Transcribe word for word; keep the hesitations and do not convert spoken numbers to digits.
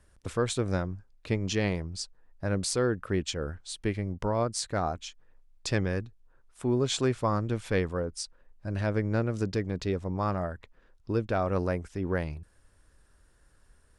The first of them, King James, an absurd creature, speaking broad Scotch, timid, foolishly fond of favorites, and having none of the dignity of a monarch, lived out a lengthy reign.